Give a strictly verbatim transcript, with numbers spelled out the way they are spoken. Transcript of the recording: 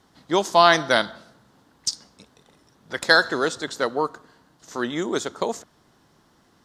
You'll find that the characteristics that work for you as a co-founder